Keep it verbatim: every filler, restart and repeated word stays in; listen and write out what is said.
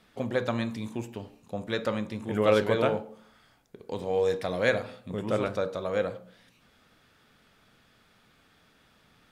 Completamente injusto, completamente injusto. ¿En lugar de Cota? O, o de Talavera, incluso de Tala. hasta de Talavera.